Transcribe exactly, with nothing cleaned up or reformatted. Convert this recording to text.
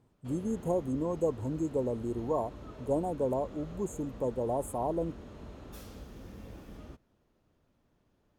ವಿವಿಧ ವಿನೋದ ಭಂಗಿಗಳಲ್ಲಿರುವ ಗಣಗಳ ಉಬ್ಬು ಶಿಲ್ಪಗಳ ಸಾಲಂಕೃತ